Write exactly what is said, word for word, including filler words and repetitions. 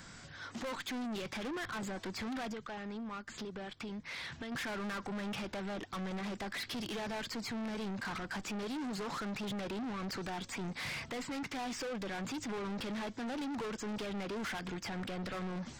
Ողջույն, եթերում է Ազատություն ռադիոկայանի Max Liberty-ն։ Մենք շարունակում ենք հետևել ամենահետաքրքիր իրադարձություններին, քաղաքացիներին հուզող խնդիրներին ու անցուդարձին։ Տեսնենք, թե այսօր դրանցից որոնք են հայտնվել իմ գործընկերների ուշադրության կենտրոնում։